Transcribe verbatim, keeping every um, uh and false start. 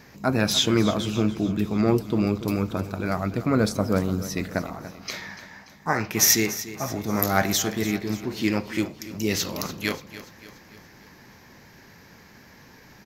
Adesso mi baso su un pubblico molto molto molto altalenante, come lo è stato all'inizio del canale, anche se ha avuto magari i suoi periodi un pochino più di esordio.